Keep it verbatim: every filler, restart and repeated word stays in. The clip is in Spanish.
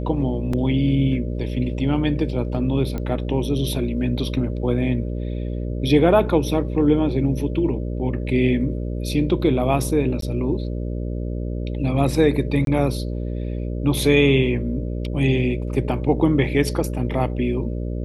como muy definitivamente tratando de sacar todos esos alimentos que me pueden llegar a causar problemas en un futuro, porque siento que la base de la salud, la base de que tengas, no sé, eh, que tampoco envejezcas tan rápido,